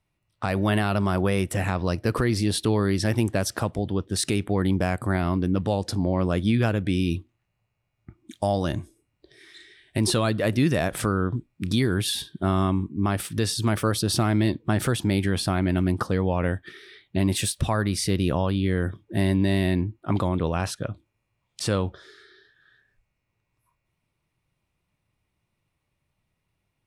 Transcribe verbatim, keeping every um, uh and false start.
I went out of my way to have like the craziest stories. I think that's coupled with the skateboarding background and the Baltimore, like you got to be all in. And so I, I do that for years. Um, my, this is my first assignment, my first major assignment. I'm in Clearwater and it's just party city all year. And then I'm going to Alaska. So